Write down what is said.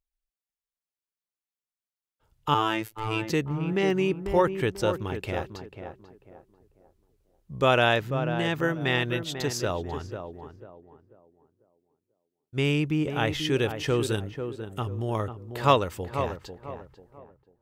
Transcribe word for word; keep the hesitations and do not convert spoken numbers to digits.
I've painted many portraits of my cat, but I've never managed to sell one. Maybe I should have chosen a more colorful cat.